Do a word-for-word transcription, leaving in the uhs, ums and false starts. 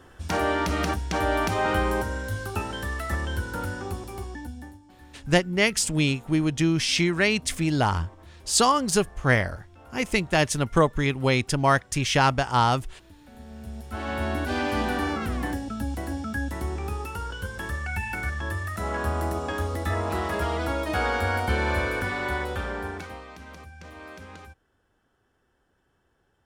That next week we would do Shirei Tefillah, songs of prayer. I think that's an appropriate way to mark Tisha B'Av.